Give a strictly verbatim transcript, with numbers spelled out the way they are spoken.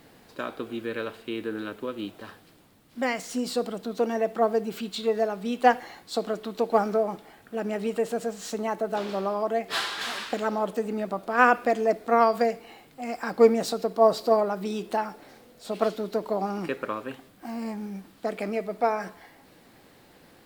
stato vivere la fede nella tua vita? Beh sì, soprattutto nelle prove difficili della vita, soprattutto quando la mia vita è stata segnata dal dolore per la morte di mio papà, per le prove eh, a cui mi ha sottoposto la vita, soprattutto con... Che prove? Eh, perché mio papà